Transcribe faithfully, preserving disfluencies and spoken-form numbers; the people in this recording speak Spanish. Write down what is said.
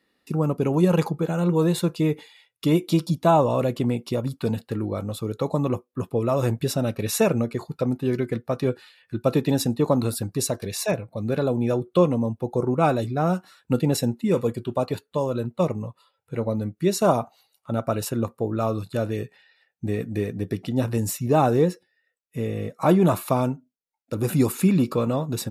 decir, bueno, pero voy a recuperar algo de eso que, que, que he quitado ahora que, me, que habito en este lugar, ¿no? Sobre todo cuando los, los poblados empiezan a crecer, ¿no? Que justamente yo creo que el patio, el patio tiene sentido cuando se empieza a crecer. Cuando era la unidad autónoma, un poco rural, aislada, no tiene sentido porque tu patio es todo el entorno. Pero cuando empiezan a aparecer los poblados ya de, de, de, de pequeñas densidades, eh, hay un afán, tal vez biofílico, ¿no? De